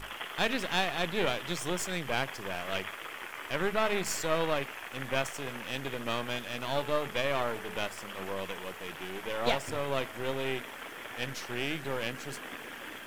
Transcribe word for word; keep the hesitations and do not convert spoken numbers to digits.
I just, I, I do. I, just listening back to that, like, everybody's so, like, invested in, into the moment, and although they are the best in the world at what they do, they're yeah. also, like, really intrigued or interest,